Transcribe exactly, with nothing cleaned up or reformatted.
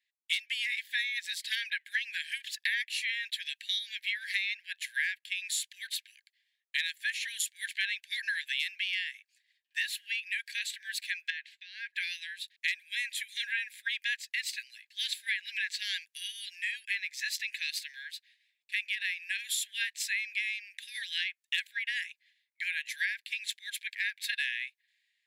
N B A fans, it's time to bring the hoops action to the palm of your hand with DraftKings Sportsbook, an official sports betting partner of the N B A. This week, new customers can bet five dollars and win two hundred free bets instantly. Plus, for a limited time, all new and existing customers can get a no-sweat same-game parlay every day. Go to DraftKings Sportsbook app today